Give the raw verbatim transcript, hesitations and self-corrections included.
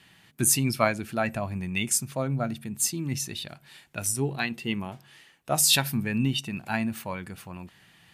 beziehungsweise vielleicht auch in den nächsten Folgen, weil ich bin ziemlich sicher, dass so ein Thema, das schaffen wir nicht in eine Folge von uns.